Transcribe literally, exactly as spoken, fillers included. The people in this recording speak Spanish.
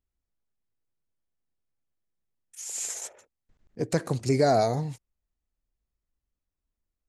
Esta es complicada, ¿no?